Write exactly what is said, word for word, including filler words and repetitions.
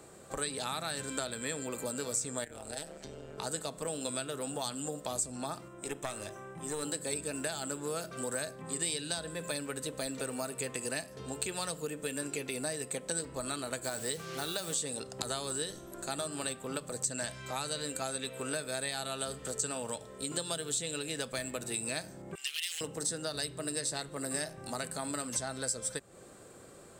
அப்புறம் யாராக இருந்தாலுமே உங்களுக்கு வந்து வசியமாயிடுவாங்க. அதுக்கப்புறம் உங்கள் மேலே ரொம்ப அன்பும் பாசமாக இருப்பாங்க. இது வந்து கை கண்ட அனுபவ முறை. இதை எல்லாருமே பயன்படுத்தி பயன்பெறுமாறு கேட்டுக்கிறேன். முக்கியமான குறிப்பு என்னன்னு கேட்டிங்கன்னா, இது கெட்டதுக்கு பண்ணால் நடக்காது. நல்ல விஷயங்கள், அதாவது கணவன் மனைக்குள்ள பிரச்சனை, காதலின் காதலிக்குள்ள வேற யாராலாவது பிரச்சனை வரும், இந்த மாதிரி விஷயங்களுக்கு இதை பயன்படுத்திக்கங்க. இந்த வீடியோ உங்களுக்கு பிடிச்சிருந்தா லைக் பண்ணுங்கள், ஷேர் பண்ணுங்கள், மறக்காமல் நம்ம சேனலை சப்ஸ்கிரைப்